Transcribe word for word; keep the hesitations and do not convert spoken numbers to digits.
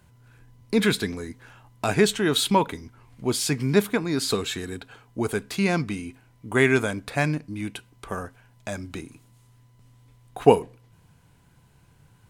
Interestingly, a history of smoking was significantly associated with a T M B greater than ten mut per M B. Quote,